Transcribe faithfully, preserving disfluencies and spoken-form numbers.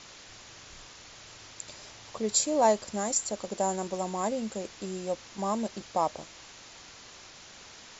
включи лайк настя когда она была маленькой и ее мама и папа